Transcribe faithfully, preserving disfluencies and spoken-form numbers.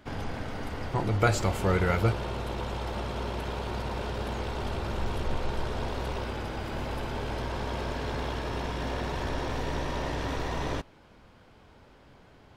Not the best off-roader ever.